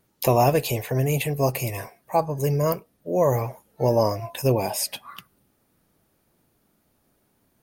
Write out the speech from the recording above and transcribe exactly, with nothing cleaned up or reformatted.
The lava came from an ancient volcano, probably Mount Warrawolong to the west.